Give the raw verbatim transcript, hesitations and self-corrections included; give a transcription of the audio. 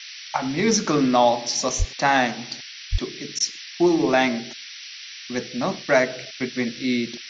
A musical note sustained to its full length, with no break between it.